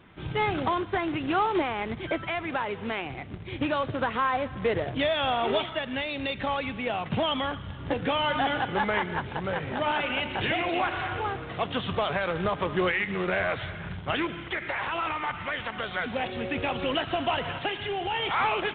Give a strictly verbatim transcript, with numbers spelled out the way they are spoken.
Saying. All I'm saying that your man is everybody's man. He goes to the highest bidder. Yeah, what's that name they call you? The uh, plumber, the gardener? The maintenance man. Right, it's... You know what? what? I've just about had enough of your ignorant ass. Now you get the hell out of my place of business. You actually think I was going to let somebody take you away? I'll hit